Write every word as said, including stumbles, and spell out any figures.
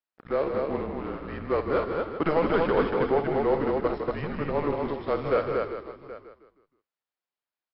lærerrollen videre der. Og det handler ikke alltid bare om å lage det beste vin, men det handler om å selge